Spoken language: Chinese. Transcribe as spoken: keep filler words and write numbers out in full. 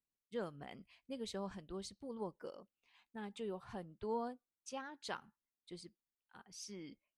热门，那个时候很多是部落格，那就有很多家长就是啊、呃、是